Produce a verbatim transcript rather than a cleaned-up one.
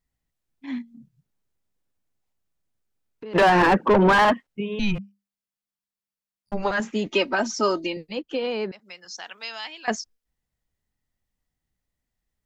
Pero, ajá, ¿cómo así? ¿Cómo así? ¿Qué pasó? Tiene que desmenuzarme más el asunto.